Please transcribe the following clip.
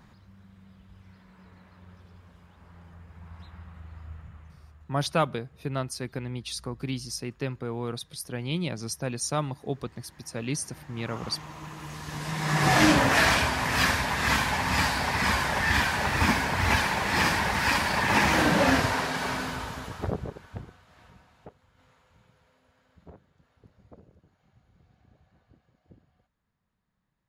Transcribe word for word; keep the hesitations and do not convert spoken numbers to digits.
Масштабы финансово-экономического кризиса и темпы его распространения застали самых опытных специалистов мира в распространении.